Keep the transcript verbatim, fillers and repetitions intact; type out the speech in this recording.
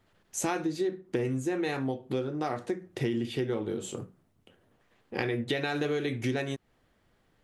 Sadece benzemeyen modlarında artık tehlikeli oluyorsun. Yani genelde böyle gülen